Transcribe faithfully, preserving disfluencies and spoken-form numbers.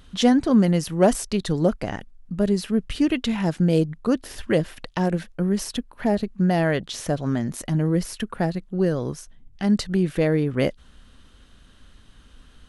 Gentleman is rusty to look at, but is reputed to have made good thrift out of aristocratic marriage settlements and aristocratic wills, and to be very rich.